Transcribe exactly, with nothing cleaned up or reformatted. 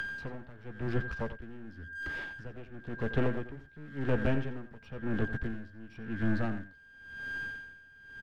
sobą także dużych kwot pieniędzy. Zabierzmy tylko tyle gotówki, ile będzie nam potrzebne do kupienia zniczy i wiązanek.